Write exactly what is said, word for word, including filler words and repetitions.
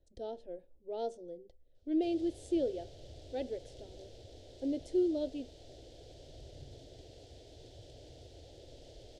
daughter, Rosalind, remained with Celia, Frederick's daughter, and the two lovely